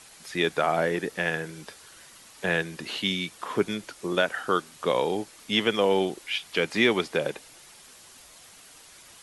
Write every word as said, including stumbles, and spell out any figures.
Zia died, and and he couldn't let her go, even though Jadzia was dead.